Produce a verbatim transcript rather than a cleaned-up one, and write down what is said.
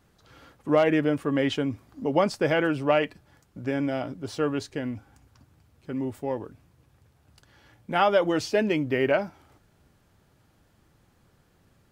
variety of information. But once the header is right, then uh, the service can, can move forward. Now that we're sending data,